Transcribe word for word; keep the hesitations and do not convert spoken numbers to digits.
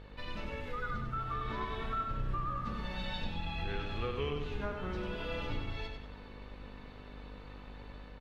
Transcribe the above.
His little shepherd